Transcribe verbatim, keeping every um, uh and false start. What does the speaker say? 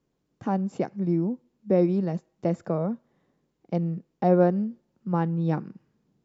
Tan Siak Liew Barry Desker and Aaron Maniam